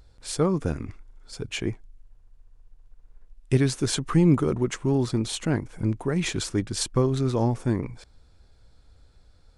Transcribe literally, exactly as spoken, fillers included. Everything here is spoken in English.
"So then," said she, "it is the supreme good which rules in strength and graciously disposes all things.